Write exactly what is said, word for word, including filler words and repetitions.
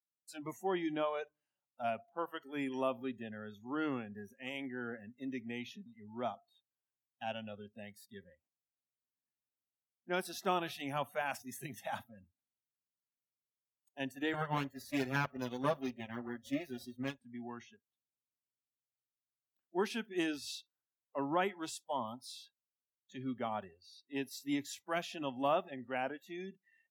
And before you know it, a perfectly lovely dinner is ruined as anger and indignation erupt at another Thanksgiving. You know, it's astonishing how fast these things happen. And today we're going to see it happen at a lovely dinner where Jesus is meant to be worshipped. Worship is a right response to who God is. It's the expression of love and gratitude